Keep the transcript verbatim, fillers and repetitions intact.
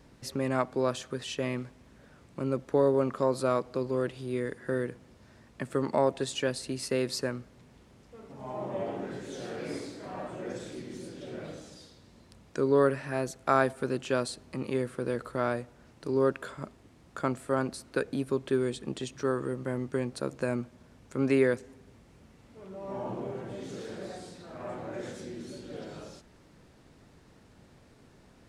may not blush with shame. When the poor one calls out, the Lord he heard, and from all distress he saves him. From all distress, God rescues the just. The Lord has eye for the just, and ear for their cry. The Lord co confronts the evildoers and destroys remembrance of them from the earth. From all distress, God rescues the just.